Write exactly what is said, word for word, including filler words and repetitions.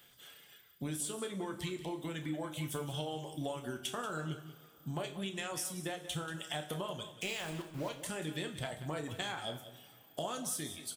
With so many more people going to be working from home longer term, might we now see that turn at the moment? And what kind of impact might it have on cities